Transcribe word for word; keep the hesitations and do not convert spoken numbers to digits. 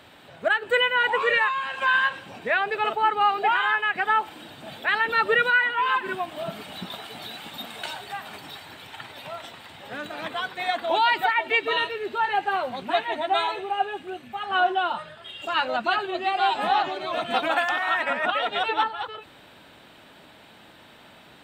Berang tulen ada gurih. Dia undi kalau por bawa undi karana ketau. Pelan mah gurih bawa, pelan mah gurih bawa. Oh, sadi gurih tu suara tahu. Mana ketau gurih beres pala hola. Pagla, pal video lah. Pal video.